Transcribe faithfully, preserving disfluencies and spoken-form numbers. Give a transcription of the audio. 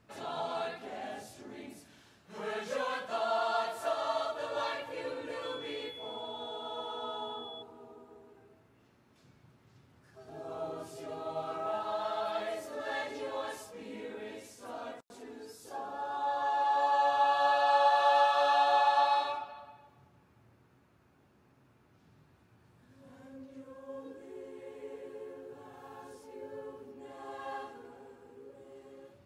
Darkest dreams, purge your thoughts of the life you knew before. Close your eyes, let your spirit start to soar. And you'll live as you've never lived